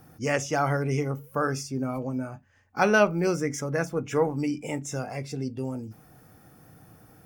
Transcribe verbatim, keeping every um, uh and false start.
Yes, y'all heard it here first. You know, I wanna. I love music, so that's what drove me into actually doing